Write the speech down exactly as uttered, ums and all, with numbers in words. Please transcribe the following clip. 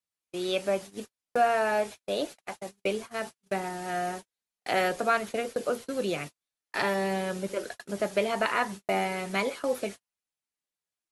بجيب آه، الفراخ اتبلها ب آه، طبعا الفراخ بتبقى صدور يعني. آه، متب- متبلها بقى بملح وفلفل